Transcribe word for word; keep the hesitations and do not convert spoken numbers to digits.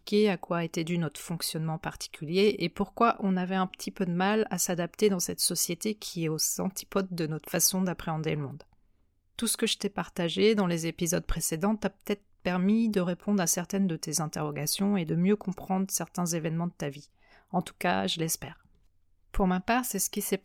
à quoi était dû notre fonctionnement particulier et pourquoi on avait un petit peu de mal à s'adapter dans cette société qui est aux antipodes de notre façon d'appréhender le monde. Tout ce que je t'ai partagé dans les épisodes précédents t'a peut-être permis de répondre à certaines de tes interrogations et de mieux comprendre certains événements de ta vie. En tout cas, je l'espère. Pour ma part, c'est ce qui s'est